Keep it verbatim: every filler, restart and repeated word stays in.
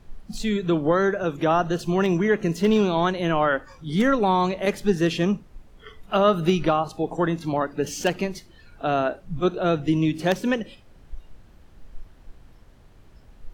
to the Word of God this morning. We are continuing on in our year-long exposition of the Gospel according to Mark, the second uh, book of the New Testament.